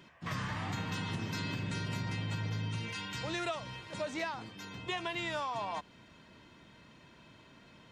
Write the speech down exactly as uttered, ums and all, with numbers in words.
Un libro de poesía. ¡Bienvenido!